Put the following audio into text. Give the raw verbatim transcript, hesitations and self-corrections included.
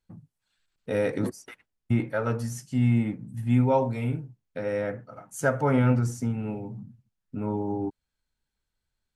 É, eu, Nossa. e ela disse que viu alguém é, se apoiando assim no, no